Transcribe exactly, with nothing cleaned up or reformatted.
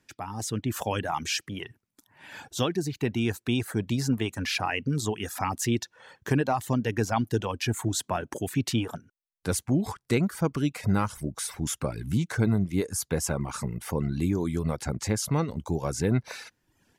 Spaß und die Freude am Spiel. Sollte sich der D F B für diesen Weg entscheiden, so ihr Fazit, könne davon der gesamte deutsche Fußball profitieren. Das Buch Denkfabrik Nachwuchsfußball. Wie können wir es besser machen? Von Leo Jonathan Tessmann und Gora Senn